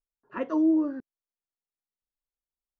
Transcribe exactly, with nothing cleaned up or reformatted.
Thái Tu